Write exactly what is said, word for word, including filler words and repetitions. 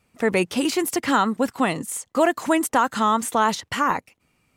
for vacations to come with Quince. Go to quince.com slash pack